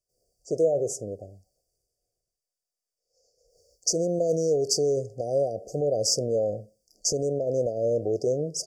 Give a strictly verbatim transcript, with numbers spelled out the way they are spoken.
기도하겠습니다. 주님만이 오직 나의 아픔을 아시며 주님만이 나의 모든